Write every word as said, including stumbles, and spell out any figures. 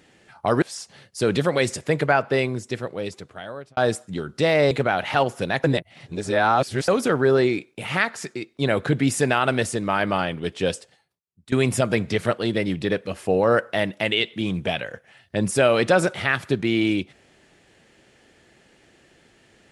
Our riffs. So different ways to think about things, different ways to prioritize your day, think about health and economic. And this, uh, those are really hacks, you know, could be synonymous in my mind with just doing something differently than you did it before and, and it being better. And so it doesn't have to be